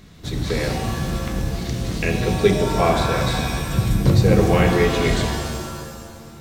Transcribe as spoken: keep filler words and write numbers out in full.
exam and complete the process. He's had a wide-ranging experience.